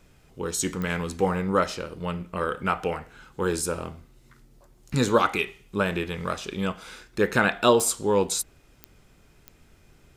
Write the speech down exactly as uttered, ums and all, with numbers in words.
where Superman was born in Russia, one or not born, where his uh, his rocket landed in Russia. You know, they're kind of Elseworlds.